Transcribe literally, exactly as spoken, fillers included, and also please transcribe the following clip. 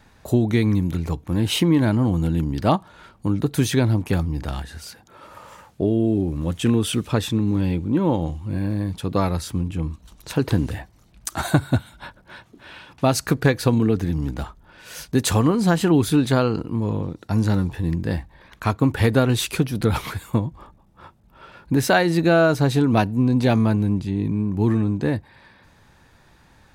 고객님들 덕분에 힘이 나는 오늘입니다. 오늘도 두 시간 함께 합니다 하셨어요. 오, 멋진 옷을 파시는 모양이군요. 예, 저도 알았으면 좀 살 텐데. 마스크팩 선물로 드립니다. 근데 저는 사실 옷을 잘 뭐 안 사는 편인데 가끔 배달을 시켜주더라고요. 근데 사이즈가 사실 맞는지 안 맞는지는 모르는데